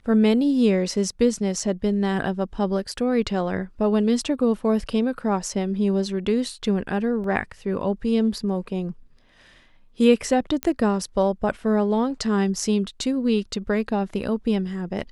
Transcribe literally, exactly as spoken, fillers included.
For many years his business had been that of a public storyteller, but when Mister Goforth came across him, he was reduced to an utter wreck through opium smoking. He accepted the gospel, but for a long time seemed too weak to break off the opium habit.